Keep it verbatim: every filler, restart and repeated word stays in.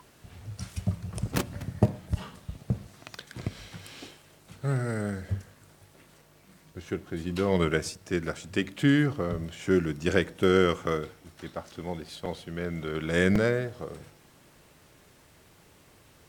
Euh, monsieur le président de la Cité de l'Architecture, euh, monsieur le directeur euh, du département des sciences humaines de l'A N R, euh,